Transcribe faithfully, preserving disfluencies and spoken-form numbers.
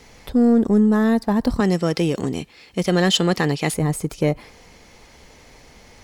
تون اون مرد و حتی خانواده اونه. احتمالا شما تنها کسی هستید که